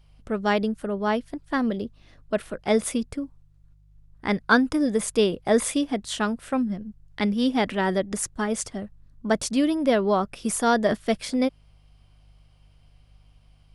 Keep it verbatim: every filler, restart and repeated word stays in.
providing for a wife and family, but for Elsie too. And until this day, Elsie had shrunk from him, and he had rather despised her. But during their walk, he saw the affectionate